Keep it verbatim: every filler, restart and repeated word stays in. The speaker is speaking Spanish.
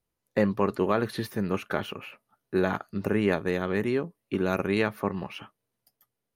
En Portugal existen dos casos: la ría de Aveiro y la ría Formosa.